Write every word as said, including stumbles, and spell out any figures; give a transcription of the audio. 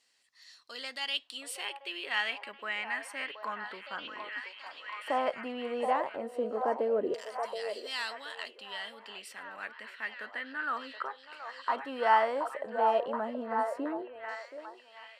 Hoy les daré quince actividades que pueden hacer con tu familia. Se dividirá en cinco categorías. Actividades de agua, actividades utilizando artefactos tecnológicos, actividades de imaginación,